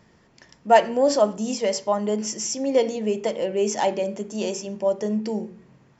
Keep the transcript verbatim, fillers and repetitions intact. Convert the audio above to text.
but most of these respondents similarly rated a race identity as important too